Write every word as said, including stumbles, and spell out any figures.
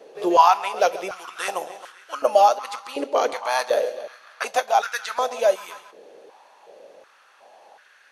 दुआ नहीं लगती मुर्दे नूं, वो नमाज विच पीन पा के बह जाए। इत्थे गल ते जमा दी आई है।